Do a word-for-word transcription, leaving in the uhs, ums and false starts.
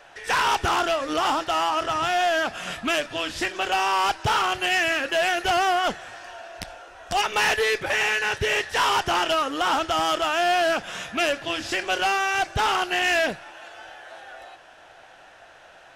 चादर लांदा रहे मैं को सिमरा ताने दे दो ओ मेरी भेण दी चादर लांदा रहे मैं को सिमरा ताने